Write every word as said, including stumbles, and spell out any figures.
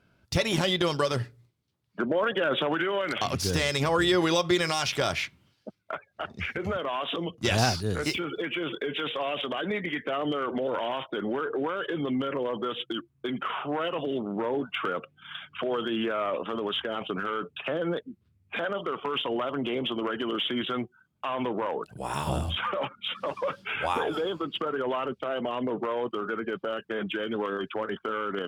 Teddy, how you doing, brother? Good morning, guys. How we doing? Outstanding. How are you? We love being in Oshkosh. Isn't that awesome? Yes. Yeah, it is. It's just, it's just, it's just awesome. I need to get down there more often. We're we're in the middle of this incredible road trip for the uh, for the Wisconsin Herd. Ten, ten of their first eleven games in the regular season on the road. Wow. So, so wow. They've been spending a lot of time on the road. They're going to get back in January twenty-third, and